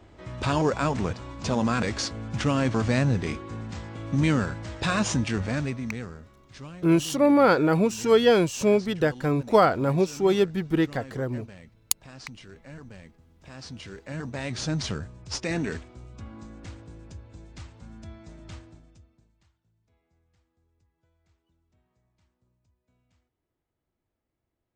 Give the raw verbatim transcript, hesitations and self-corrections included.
Power outlet, telematics, driver vanity. Mirror, passenger vanity mirror. Nsuruma na husuo ya nson bi da kankwa na husuo ya bibire kakra mu. Passenger airbag, passenger airbag sensor, standard.